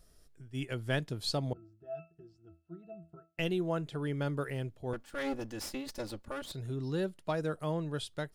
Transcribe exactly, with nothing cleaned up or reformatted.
the event of someone's death is the freedom for anyone to remember and portray the deceased as a person who lived by their own respective